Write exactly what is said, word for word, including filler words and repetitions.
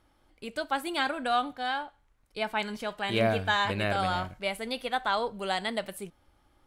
itu pasti ngaruh dong ke ya financial planning yeah, kita benar, gitu loh. Benar. Biasanya kita tahu bulanan dapat sih